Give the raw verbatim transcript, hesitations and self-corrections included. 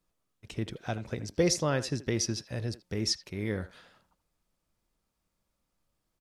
dedicated to Adam Clayton's bass lines, his basses, and his bass gear.